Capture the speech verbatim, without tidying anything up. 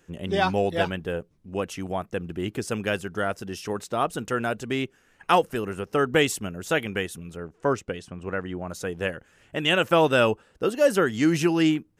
and you yeah, mold yeah. them into what you want them to be, because some guys are drafted as shortstops and turn out to be outfielders or third basemen or second basemen or first basemen, whatever you want to say there. In the N F L, though, those guys are usually